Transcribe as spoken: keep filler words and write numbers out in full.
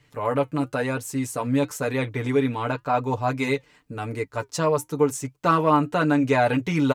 ಪ್ರಾಡಕ್ಟ್ನ ತಯಾರ್ಸಿ ಸಮ್ಯಕ್ ಸರ್ಯಾಗ್ ಡೆಲಿವರಿ ಮಾಡಕ್ಕಾಗೋ ಹಾಗೆ ನಮ್ಗೆ ಕಚ್ಚಾ ವಸ್ತುಗಳ್ ಸಿಗ್ತಾವ ಅಂತ ನಂಗ್ ಗ್ಯಾರಂಟಿ ಇಲ್ಲ.